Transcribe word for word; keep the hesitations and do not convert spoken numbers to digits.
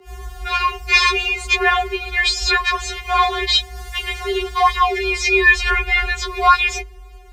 Studies throughout the years surface knowledge, including all these years remain as wise.